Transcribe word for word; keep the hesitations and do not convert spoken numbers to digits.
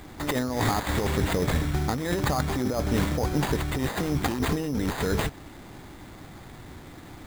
General Hospital facility. I'm here to talk to you about the importance of producing gluten research